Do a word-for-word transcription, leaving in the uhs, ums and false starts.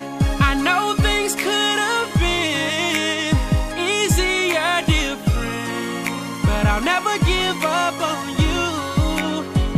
I know things could have been easier, different, but I'll never give up on you.